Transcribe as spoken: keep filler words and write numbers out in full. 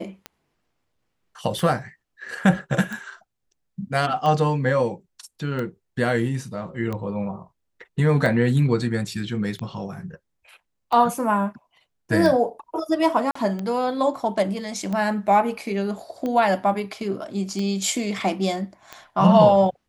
好帅。那澳洲没有就是比较有意思的娱乐活动吗？因为我感觉英国这边其实就没什么好玩的。哦，是吗？就是对，我澳洲这边好像很多 local 本地人喜欢 barbecue，就是户外的 barbecue，以及去海边。然哦，后